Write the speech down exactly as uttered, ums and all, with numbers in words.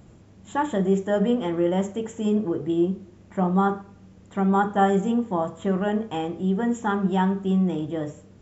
such a disturbing and realistic scene would be trauma traumatising for children and even some young teenagers